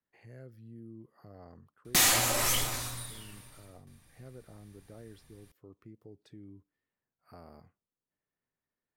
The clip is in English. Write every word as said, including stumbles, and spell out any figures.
have you um, create and um, have it on the Dyers Guild for people to uh,